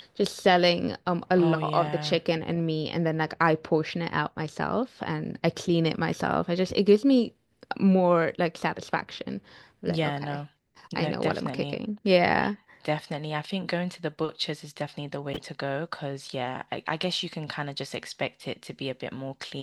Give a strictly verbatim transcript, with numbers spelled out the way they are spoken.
just selling um a Oh lot of the yeah. chicken and meat, and then like I portion it out myself and I clean it myself. I just it gives me more like satisfaction. Like, Yeah, okay, no. I No, know what I'm definitely. cooking. Yeah. Definitely. I think going to the butchers is definitely the way to go because, yeah, I, I guess you can kind of just expect it to be a bit more clean